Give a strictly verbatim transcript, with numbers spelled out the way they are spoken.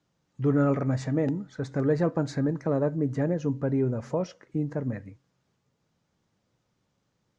Durant el Renaixement, s'estableix el pensament que l'Edat Mitjana és un període fosc i intermedi.